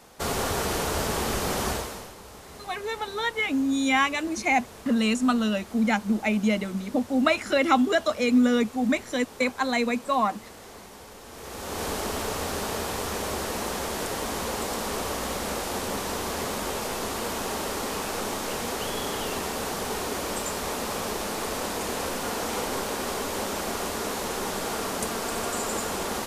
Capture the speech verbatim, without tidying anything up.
ทำไมเพื่อนมันเลิศอย่างเงี้ยงั้นมึงแชร์เลสมาเลยกูอยากดูไอเดียเดี๋ยวนี้เพราะกูไม่เคยทำเพื่อตัวเองเลยกูไม่เคยเซฟอะไรไว้ก่อน